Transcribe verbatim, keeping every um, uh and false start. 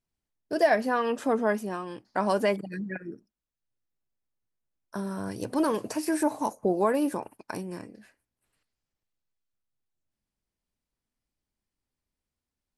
有点像串串香，然后再加上，嗯、也不能，它就是火火锅的一种吧，应该就是。